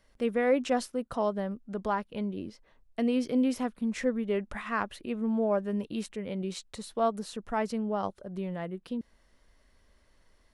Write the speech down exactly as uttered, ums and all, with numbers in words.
They very justly call them the Black Indies, and these Indies have contributed perhaps even more than the Eastern Indies to swell the surprising wealth of the United Kingdom.